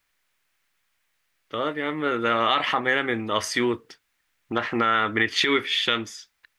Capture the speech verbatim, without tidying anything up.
طب يا عم ده ارحم هنا من اسيوط، ده احنا بنتشوي في الشمس.